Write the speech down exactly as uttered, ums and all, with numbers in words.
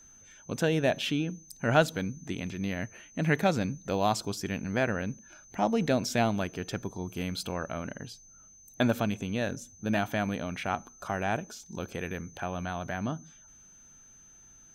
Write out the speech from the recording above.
will tell you that she, her husband, the engineer, and her cousin, the law school student and veteran, probably don't sound like your typical game store owners. And the funny thing is, the now family-owned shop, Card Addicts, located in Pelham, Alabama,